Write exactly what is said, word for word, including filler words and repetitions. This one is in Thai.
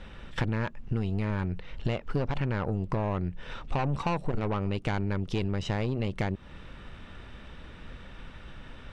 คณะหน่วยงานและเพื่อพัฒนาองค์กรพร้อมข้อควรระวังในการนำเกณฑ์มาใช้ในการ